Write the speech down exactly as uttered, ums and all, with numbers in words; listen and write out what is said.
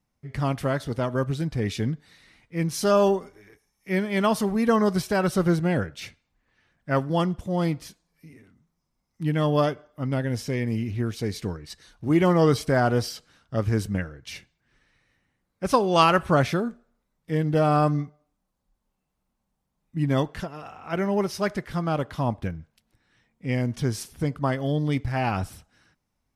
contracts without representation. And so, and, and also we don't know the status of his marriage. At one point, you know what? I'm not going to say any hearsay stories. We don't know the status of his marriage. That's a lot of pressure. And, um, you know, I don't know what it's like to come out of Compton and to think my only path